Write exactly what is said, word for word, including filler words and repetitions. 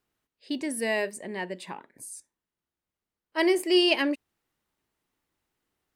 He deserves another chance. Honestly, I'm